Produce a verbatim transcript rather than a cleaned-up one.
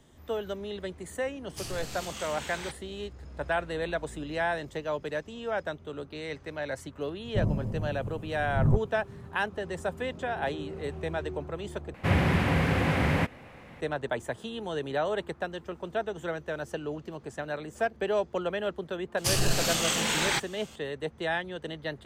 Todo el dos mil veintiséis nosotros estamos trabajando, sí, tratar de ver la posibilidad de entrega operativa, tanto lo que es el tema de la ciclovía como el tema de la propia ruta. Antes de esa fecha hay eh, temas de compromisos, que, temas de paisajismo, de miradores que están dentro del contrato, que solamente van a ser los últimos que se van a realizar, pero por lo menos desde el punto de vista nuestro, tratando de en el primer semestre de este año tener ya